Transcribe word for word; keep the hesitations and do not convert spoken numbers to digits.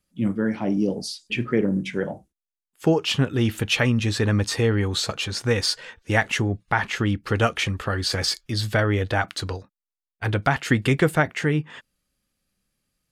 you know, very high yields to create our material. Fortunately for changes in a material such as this, the actual battery production process is very adaptable. And a battery gigafactory